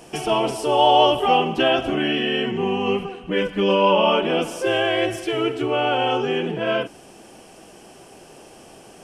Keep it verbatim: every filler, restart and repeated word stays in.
Is our soul from death removed, with glorious saints to dwell in heaven.